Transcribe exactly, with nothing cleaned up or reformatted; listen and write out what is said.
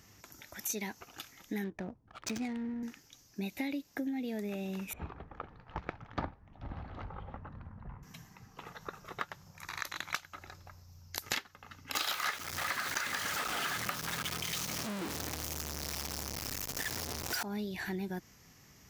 こちら、なんと、じゃじゃーん。メタリックマリオです。かわいい羽が